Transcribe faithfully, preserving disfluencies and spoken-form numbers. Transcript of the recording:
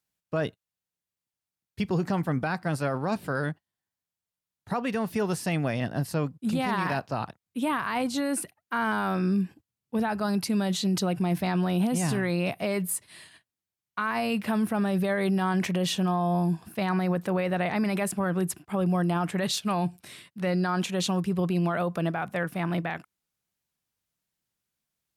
But people who come from backgrounds that are rougher probably don't feel the same way. And, and so continue yeah. that thought. Yeah, I just, um, without going too much into like my family history, yeah. it's, I come from a very non-traditional family with the way that I, I mean, I guess more, it's probably more now traditional than non-traditional, with people being more open about their family background.